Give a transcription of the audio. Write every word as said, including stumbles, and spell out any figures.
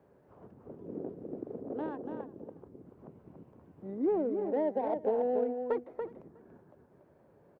Yeah, that's our boy.